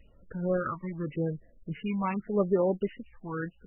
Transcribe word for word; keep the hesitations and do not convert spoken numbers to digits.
to her over the gym. Is she mindful of the old bishop's words?